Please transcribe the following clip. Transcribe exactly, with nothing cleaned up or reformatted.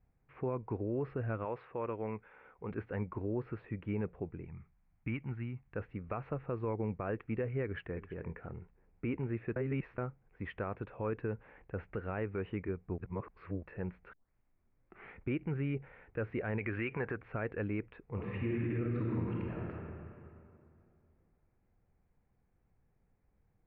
vor große Herausforderungen und ist ein großes Hygieneproblem. Beten Sie, dass die Wasserversorgung bald wiederhergestellt werden kann. Beten Sie für Elisa. Sie startet heute das dreiwöchige Berufungstenst. Beten Sie, dass sie eine gesegnete Zeit erlebt und viel für ihre Zukunft lernt.